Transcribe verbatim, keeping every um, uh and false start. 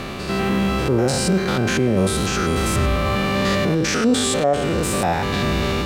The rest of the country knows the truth. And the truth starts with the fact